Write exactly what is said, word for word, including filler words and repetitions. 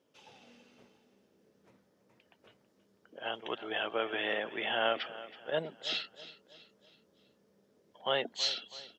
And what do we have over here? We have vents, lights,